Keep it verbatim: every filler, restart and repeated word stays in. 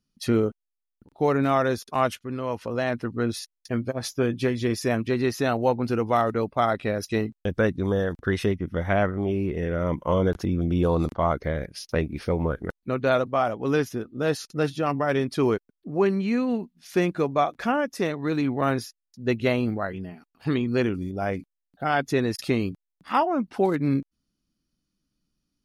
to recording artist, entrepreneur, philanthropist, investor, J J Sam. J J Sam, welcome to the Viral Dope Podcast, King. Thank you, man. Appreciate you for having me, and I'm honored to even be on the podcast. Thank you so much, man. No doubt about it. Well, listen, let's let's jump right into it. When you think about content, really runs the game right now. I mean, literally, like content is king. How important